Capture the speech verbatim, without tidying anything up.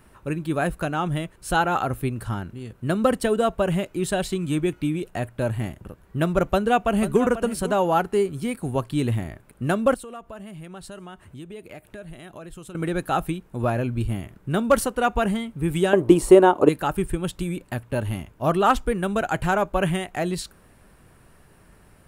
और इनकी वाइफ का नाम है सारा अरफीन खान। नंबर चौदह पर है ईशा सिंह, ये भी एक टीवी एक्टर हैं। नंबर पंद्रह पर है गुणरत्न सदावर्ते, ये एक वकील हैं। नंबर सोलह पर है हेमा शर्मा, ये भी एक एक्टर हैं और ये सोशल मीडिया पे काफी वायरल भी हैं। नंबर सत्रह पर हैं विवियन डी सेना और ये काफी फेमस टीवी एक्टर हैं। और लास्ट पे नंबर अठारह पर हैं एलिस